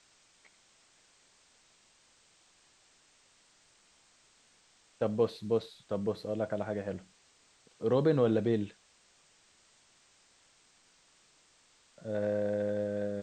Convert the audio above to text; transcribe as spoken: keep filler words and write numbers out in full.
طب بص بص طب بص اقول لك على حاجه حلوه. روبن ولا بيل؟ آه